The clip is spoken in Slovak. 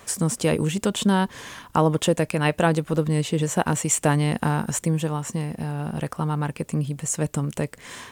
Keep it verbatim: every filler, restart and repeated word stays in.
aj užitočná, alebo čo je také najpravdepodobnejšie, že sa asi stane a s tým, že vlastne reklama, marketing hýbe svetom, tak